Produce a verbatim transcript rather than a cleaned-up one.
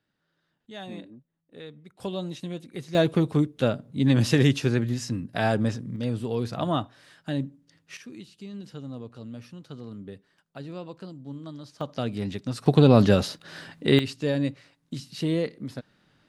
Hı Yani, hı. eee, bir kolanın içine birazcık etil alkol koyup da yine meseleyi çözebilirsin eğer mes mevzu oysa ama, hani, şu içkinin de tadına bakalım, ya şunu tadalım bir. Acaba bakalım bundan nasıl tatlar gelecek, nasıl kokular alacağız? Eee, işte, hani, iş şeye mesela